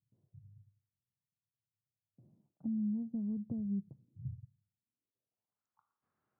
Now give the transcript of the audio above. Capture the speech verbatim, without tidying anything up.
А меня зовут Давид.